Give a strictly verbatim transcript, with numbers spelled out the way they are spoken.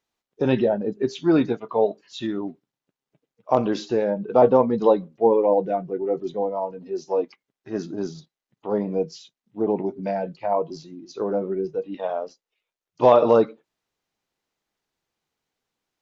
And again, it, it's really difficult to understand, and I don't mean to like boil it all down to like whatever's going on in his like his his brain that's riddled with mad cow disease or whatever it is that he has. But like